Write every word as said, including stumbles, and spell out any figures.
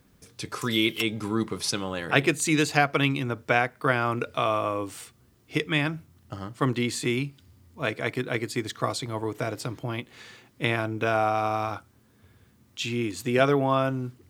to create a group of similarity. I could see this happening in the background of Hitman uh-huh. from D C. Like I could I could see this crossing over with that at some point. And uh, geez, the other one